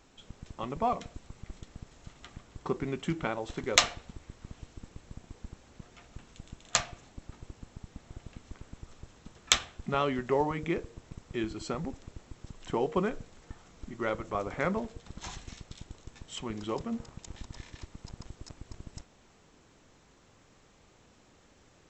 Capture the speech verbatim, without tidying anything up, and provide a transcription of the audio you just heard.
on the bottom, clipping the two panels together. Now your doorway gate is assembled. To open it, you grab it by the handle, swings open.